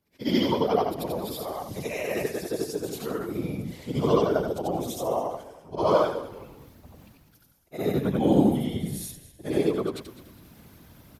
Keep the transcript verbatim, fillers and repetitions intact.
And the movies, and